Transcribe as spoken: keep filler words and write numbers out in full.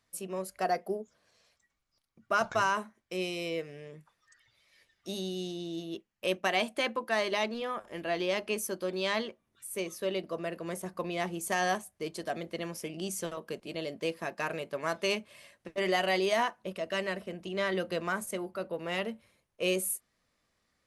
decimos caracú, Okay. papa, em, y eh, para esta época del año, en realidad que es otoñal, se suelen comer como esas comidas guisadas. De hecho, también tenemos el guiso que tiene lenteja, carne, tomate. Pero la realidad es que acá en Argentina lo que más se busca comer es